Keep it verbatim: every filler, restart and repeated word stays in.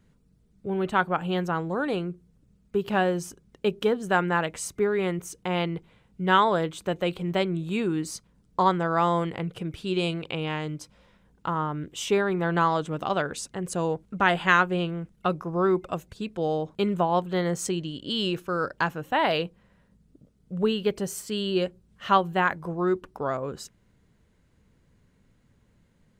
when we talk about hands-on learning, because it gives them that experience and knowledge that they can then use on their own and competing and um, sharing their knowledge with others. And so by having a group of people involved in a C D E for F F A, we get to see how that group grows.